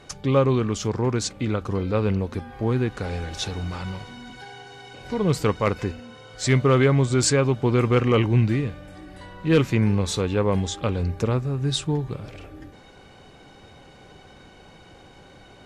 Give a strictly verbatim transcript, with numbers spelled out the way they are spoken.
claro de los horrores y la crueldad en lo que puede caer el ser humano. Por nuestra parte, siempre habíamos deseado poder verla algún día, y al fin nos hallábamos a la entrada de su hogar.